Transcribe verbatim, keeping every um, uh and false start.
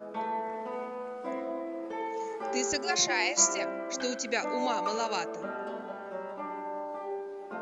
Ты соглашаешься, что у тебя ума маловато?